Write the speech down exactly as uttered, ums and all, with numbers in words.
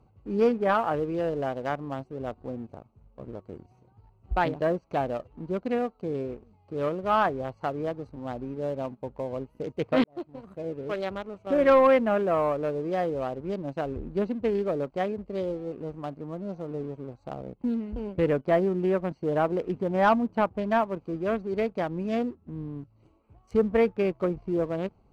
Y ella ha debido de largar más de la cuenta, por lo que dice. Vaya. Entonces, claro, yo creo que, que Olga ya sabía que su marido era un poco golfete con las mujeres. Por llamarlo suave. Pero bueno, lo, lo debía llevar bien. O sea, yo siempre digo, lo que hay entre los matrimonios solo Dios lo sabe. Uh-huh. Pero que hay un lío considerable y que me da mucha pena porque yo os diré que a mí él, mmm, siempre que coincido con él,